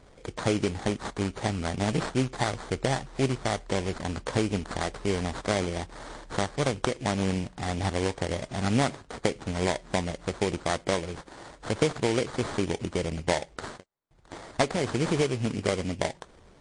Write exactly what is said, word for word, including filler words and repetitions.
the Kogan H D camera. Now this retails for about forty-five dollars on the Kogan side here in Australia, so I thought I'd get one in and have a look at it, and I'm not expecting a lot from it for forty-five dollars. So first of all, let's just see what we get in the box. Okay, so this is everything we got in the box.